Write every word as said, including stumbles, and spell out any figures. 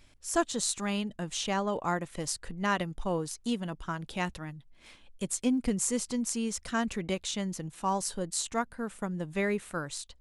Such a strain of shallow artifice could not impose even upon Catherine. Its inconsistencies, contradictions, and falsehoods struck her from the very first.